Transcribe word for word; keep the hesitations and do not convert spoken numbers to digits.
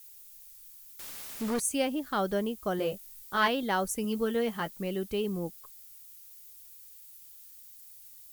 Gucci আহি সাউদনীক কলে I লাও ছিঙিবলৈ হাত মেলোঁতেই মোক